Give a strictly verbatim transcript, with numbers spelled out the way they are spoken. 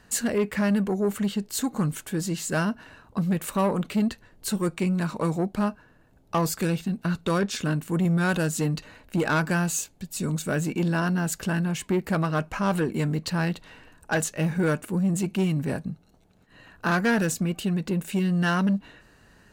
Israel keine berufliche Zukunft für sich sah und mit Frau und Kind zurückging nach Europa, ausgerechnet nach Deutschland, wo die Mörder sind, wie Agas bzw. Ilanas kleiner Spielkamerad Pavel ihr mitteilt, als er hört, wohin sie gehen werden. Aga, das Mädchen mit den vielen Namen,